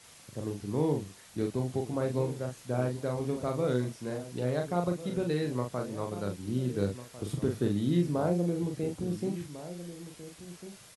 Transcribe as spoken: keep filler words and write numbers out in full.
apartamento novo, e eu tô um pouco mais longe da cidade da onde eu tava antes, né? E aí acaba que, beleza, uma fase nova da vida, tô super feliz, mas ao mesmo tempo eu sempre